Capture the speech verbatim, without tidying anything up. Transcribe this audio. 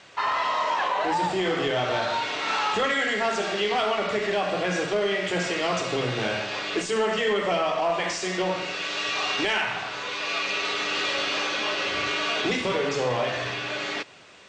There's a few of you out there. For anyone who hasn't, you might want to pick it up, and there's a very interesting article in there. It's a review of uh, our next single. Now, we thought it was alright.